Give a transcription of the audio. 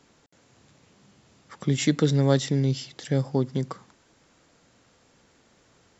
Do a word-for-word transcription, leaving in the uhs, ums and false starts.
включи познавательный хитрый охотник